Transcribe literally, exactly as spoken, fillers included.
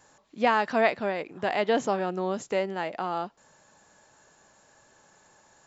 ya correct correct the edges of your nose then like uh